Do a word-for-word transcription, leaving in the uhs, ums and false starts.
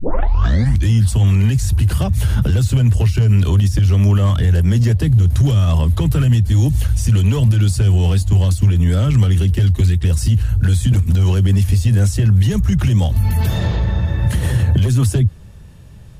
Et il s'en expliquera la semaine prochaine au lycée Jean Moulin et à la médiathèque de Thouars. Quant à la météo, si le nord des Deux-Sèvres restera sous les nuages, malgré quelques éclaircies, le sud devrait bénéficier d'un ciel bien plus clément. Les obsèques